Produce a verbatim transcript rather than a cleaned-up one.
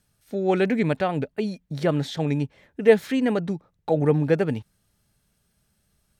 Phone ꯑꯗꯨꯒꯤ ꯃꯇꯥꯡꯗ ꯑꯩ ꯌꯥꯝꯅ ꯁꯥꯎꯅꯤꯡꯉꯤ! ꯔꯦꯐ꯭ꯔꯤꯅ ꯃꯗꯨ ꯀꯧꯔꯝꯒꯗꯕꯅꯤ꯫